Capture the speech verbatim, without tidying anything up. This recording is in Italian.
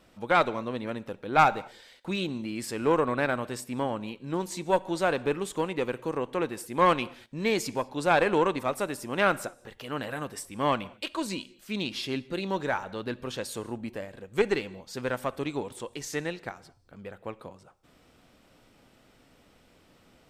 avvocato quando venivano interpellate. Quindi, se loro non erano testimoni, non si può accusare Berlusconi di aver corrotto le testimoni, né si può accusare loro di falsa testimonianza, perché non erano testimoni. E così finisce il primo grado del processo Ruby-Ter. Vedremo se verrà fatto ricorso e se nel caso cambierà qualcosa.